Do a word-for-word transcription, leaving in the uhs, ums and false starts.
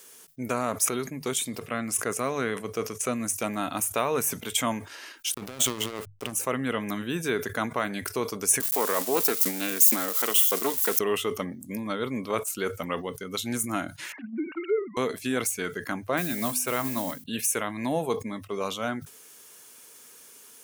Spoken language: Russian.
Да, абсолютно точно ты правильно сказала, и вот эта ценность, она осталась, и причем, что даже уже в трансформированном виде этой компании кто-то до сих пор работает. У меня есть моя хорошая подруга, которая уже там, ну, наверное, двадцать лет там работает, я даже не знаю, в версии этой компании, но все равно, и все равно вот мы продолжаем